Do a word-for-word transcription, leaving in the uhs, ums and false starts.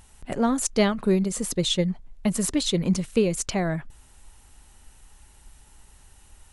At last doubt grew into suspicion, and suspicion into fierce terror.